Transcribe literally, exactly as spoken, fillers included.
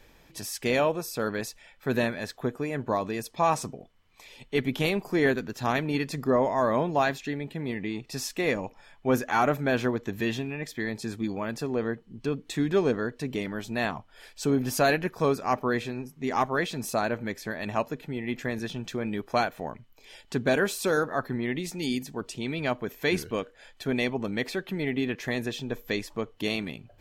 to scale the service for them as quickly and broadly as possible. It became clear that the time needed to grow our own live streaming community to scale was out of measure with the vision and experiences we wanted to deliver to deliver to gamers now. So we've decided to close operations, the operations side of Mixer and help the community transition to a new platform. To better serve our community's needs, we're teaming up with Facebook to enable the Mixer community to transition to Facebook gaming.